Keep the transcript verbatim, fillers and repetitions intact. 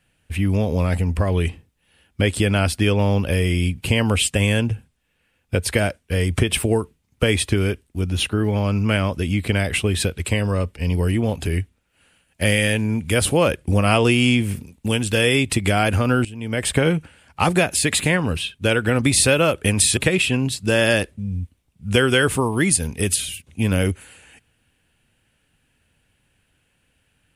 If you want one, I can probably make you a nice deal on a camera stand that's got a pitchfork base to it with the screw-on mount that you can actually set the camera up anywhere you want to. And guess what? When I leave Wednesday to guide hunters in New Mexico, I've got six cameras that are going to be set up in locations that they're there for a reason. It's, you know,